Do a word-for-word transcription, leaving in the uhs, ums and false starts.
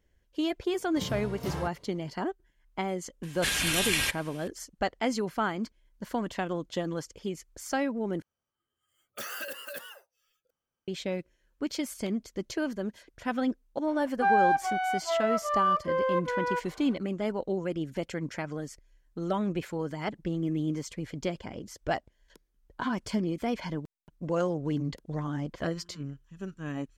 He appears on the show with his wife Janetta as the Snobby Travellers, but as you'll find, the former travel journalist, he's so warm and show, which has sent the two of them travelling all over the world since this show started in twenty fifteen. I mean, they were already veteran travellers long before that, being in the industry for decades. But oh, I tell you, they've had a whirlwind ride, those two. Mm, haven't they?